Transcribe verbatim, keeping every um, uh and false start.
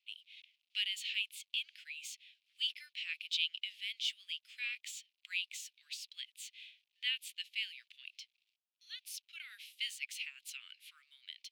But as heights increase, weaker packaging eventually cracks, breaks, or splits. That's the failure point. Let's put our physics hats on for a moment.